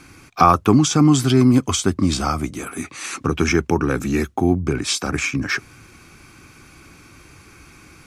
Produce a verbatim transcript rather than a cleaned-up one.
A tomu samozřejmě ostatní záviděli, protože podle věku byli starší než